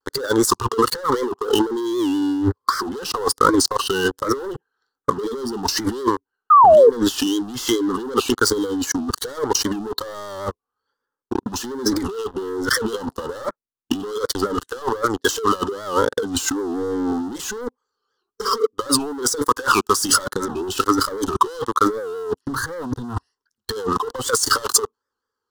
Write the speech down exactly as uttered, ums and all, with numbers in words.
אני אספר במחקר, אם אני שוגע שם, אז אני אשמח שתעזור לי. אבל אלה זה מושיבים, מביאים איזושהי מישהי, מביאים אנשים כזה לאיזשהו מחקר, מושיבים אותה, מושיבים איזה גברת באיזה חדר המתנה, היא לא יודעת שזה המחקר, ואז מתיישב לידה איזשהו מישהו, ואז הוא מנסה לפתח את השיחה כזה, במשך איזה חמש דקות או כזה, מחר המתנה. כן, וכל פעם שהשיחה קצת